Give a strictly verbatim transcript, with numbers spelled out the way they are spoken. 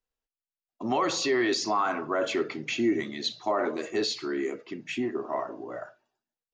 A more serious line of retro computing is part of the history of computer hardware.